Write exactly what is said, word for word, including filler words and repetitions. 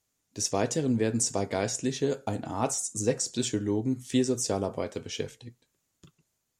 Des Weiteren werden zwei Geistliche, ein Arzt, sechs Psychologen, vier Sozialarbeiter beschäftigt.